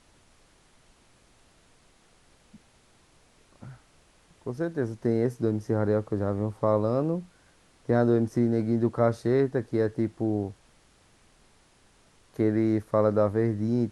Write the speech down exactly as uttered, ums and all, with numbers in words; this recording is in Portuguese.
Com certeza, tem esse do M C Rariel que eu já venho falando. Tem a do M C Neguinho do Cacheta, que é tipo, que ele fala da verdinha